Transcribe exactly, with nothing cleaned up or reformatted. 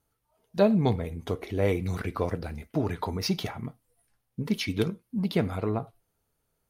Dal momento che lei non ricorda neppure come si chiama, decidono di chiamarla